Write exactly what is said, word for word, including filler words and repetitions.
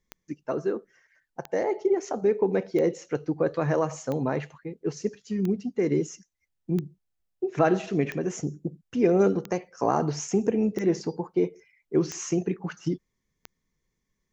e tal. Eu até queria saber como é que é para tu, qual é a tua relação mais, porque eu sempre tive muito interesse em, em vários instrumentos, mas assim, o piano, o teclado sempre me interessou, porque eu sempre curti